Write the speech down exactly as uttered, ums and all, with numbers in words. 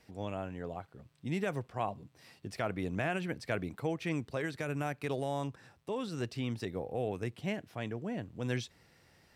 going on in your locker room. You need to have a problem. It's got to be in management. It's got to be in coaching. Players got to not get along. Those are the teams they go, oh, they can't find a win. When there's